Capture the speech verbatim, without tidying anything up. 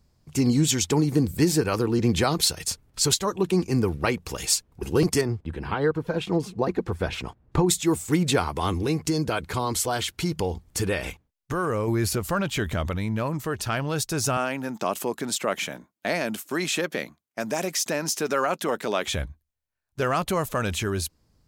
LinkedIn users don't even visit other leading job sites. So start looking in the right place. With LinkedIn, you can hire professionals like a professional. Post your free job on linkedin dot com slash people today. Burrow is a furniture company known for timeless design and thoughtful construction, and free shipping, and that extends to their outdoor collection. Their outdoor furniture is